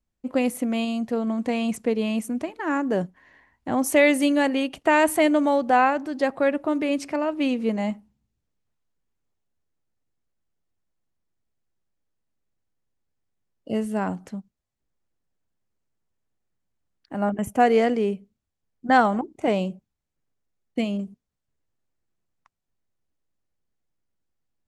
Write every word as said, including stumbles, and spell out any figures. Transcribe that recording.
conhecimento, não tem experiência, não tem nada. É um serzinho ali que está sendo moldado de acordo com o ambiente que ela vive, né? Exato. Ela não estaria ali. Não, não tem. Sim.